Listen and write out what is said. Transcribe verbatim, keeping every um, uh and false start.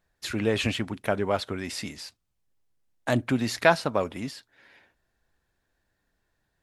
its relationship with cardiovascular disease. And to discuss about this,